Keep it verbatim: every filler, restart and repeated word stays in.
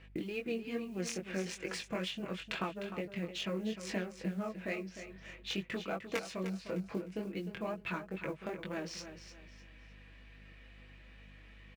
Leaving him with the first expression of trouble that had shown itself in her face, she took up the songs and put them into a pocket of her dress.